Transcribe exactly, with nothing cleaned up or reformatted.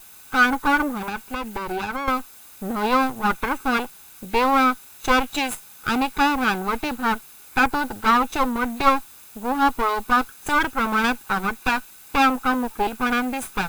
काणकोण म्हालांतले दर्यावेळो, न्हंयो, वॉटरफॉल, देवळां, चर्चीस आनी कांय रानवटी भाग, तातूंत गांवच्यो मड्ड्यो, गुहा पळोवपाक चड प्रमाणांत आवडटा तें आमकां मुखेलपणान दिसता।